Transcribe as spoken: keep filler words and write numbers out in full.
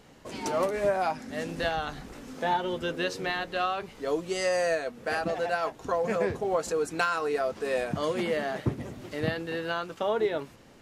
Oh yeah. And uh, battled to this mad dog. Yo yeah, battled it out. Crow Hill course. It was gnarly out there. Oh yeah. And ended it on the podium.